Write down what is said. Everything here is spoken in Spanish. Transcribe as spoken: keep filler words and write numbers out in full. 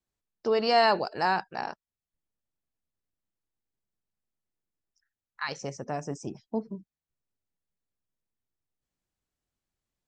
Tubería de agua, la, la. Ay, sí, esa estaba sencilla. Ujú.